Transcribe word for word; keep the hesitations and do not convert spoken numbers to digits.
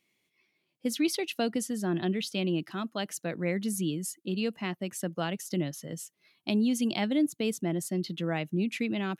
His research focuses on understanding a complex but rare disease, idiopathic subglottic stenosis, and using evidence-based medicine to derive new treatment